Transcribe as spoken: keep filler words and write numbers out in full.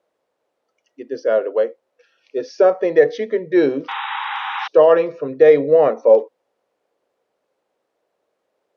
Get this out of the way. It's something that you can do starting from day one, folks.